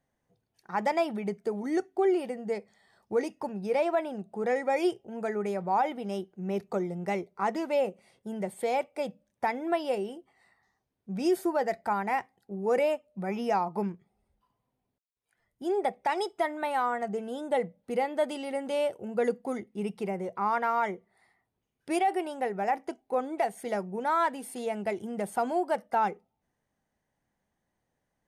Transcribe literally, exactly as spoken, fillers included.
அதனை விடுத்து உள்ளுக்குள் இருந்து ஒலிக்கும் இறைவனின் குரல் வழி உங்களுடைய வாழ்வினை மேற்கொள்ளுங்கள். அதுவே இந்த செயற்கை தன்மையை வீசுவதற்கான ஒரே வழியாகும். இந்த தனித்தன்மையானது நீங்கள் பிறந்ததிலிருந்தே உங்களுக்குள் இருக்கிறது. ஆனால் பிறகு நீங்கள் வளர்த்து கொண்ட சில குணாதிசயங்கள் இந்த சமூகத்தால்